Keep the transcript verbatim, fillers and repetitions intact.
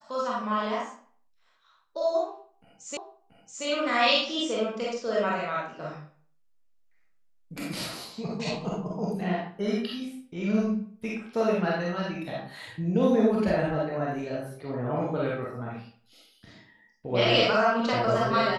cosas malas, o ser una X en un texto de matemática. Una X en un texto de matemática. No me gustan las matemáticas, así que bueno, vamos con el personaje. Bueno, Ves que pasan muchas cosas malas.